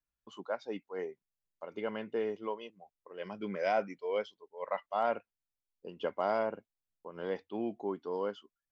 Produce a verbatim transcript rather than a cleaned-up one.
su casa y pues prácticamente es lo mismo, problemas de humedad y todo eso, tocó raspar, enchapar, poner estuco y todo eso.